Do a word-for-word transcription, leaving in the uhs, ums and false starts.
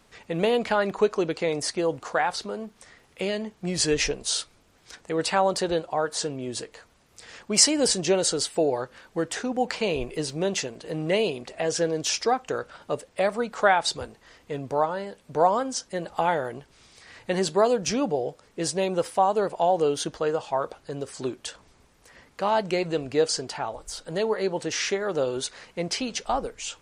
And mankind quickly became skilled craftsmen and musicians. They were talented in arts and music. We see this in Genesis four, where Tubal-Cain is mentioned and named as an instructor of every craftsman in bronze and iron, and his brother Jubal is named the father of all those who play the harp and the flute. God gave them gifts and talents, and they were able to share those and teach others.